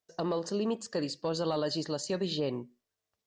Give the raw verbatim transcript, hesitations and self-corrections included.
amb els límits que disposa la legislació vigent.